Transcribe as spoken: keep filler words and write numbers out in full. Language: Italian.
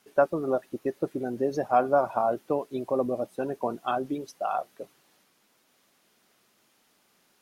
progettato dall'architetto finlandese Halvar Aalto in collaborazione con Albin Stark.